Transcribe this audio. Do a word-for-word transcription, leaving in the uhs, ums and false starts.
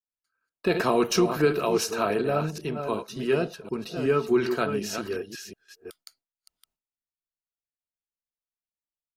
Der Kautschuk wird aus Thailand importiert und hier vulkanisiert.